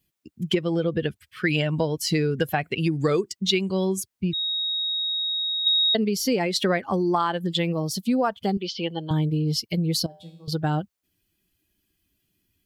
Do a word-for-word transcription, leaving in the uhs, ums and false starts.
give a little bit of preamble to the fact that you wrote jingles before N B C. I used to write a lot of the jingles. If you watched N B C in the nineties and you saw jingles about